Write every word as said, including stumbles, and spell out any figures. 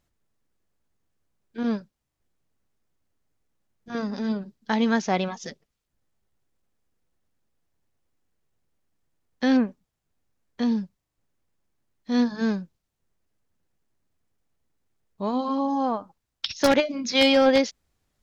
うん。うんうん。あります、あります。うん。うん。うんうん。おー。基礎練重要です。